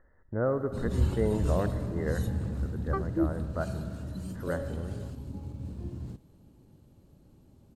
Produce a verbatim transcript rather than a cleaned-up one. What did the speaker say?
No, the pretty things aren't here, said the demigod button caressingly.